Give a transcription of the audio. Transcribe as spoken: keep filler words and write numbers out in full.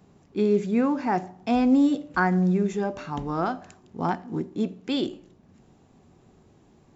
If you have any unusual power, what would it be?